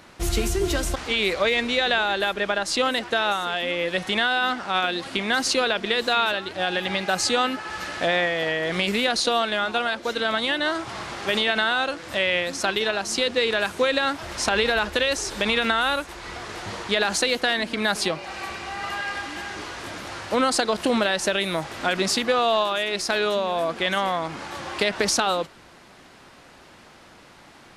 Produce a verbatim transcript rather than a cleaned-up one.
Y hoy en día la, la preparación está eh, destinada al gimnasio, a la pileta, a la, a la alimentación. Eh, mis días son levantarme a las cuatro de la mañana, venir a nadar, eh, salir a las siete, ir a la escuela, salir a las tres, venir a nadar y a las seis estar en el gimnasio. Uno se acostumbra a ese ritmo. Al principio es algo que, no, que es pesado.